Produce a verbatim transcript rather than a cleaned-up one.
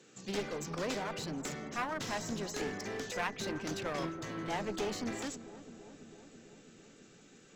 Vehicle's great options: power passenger seat, traction control, navigation system,